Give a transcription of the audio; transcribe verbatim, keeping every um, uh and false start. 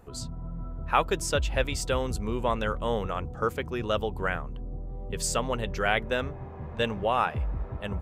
How could such heavy stones move on their own on perfectly level ground? If someone had dragged them, then why? And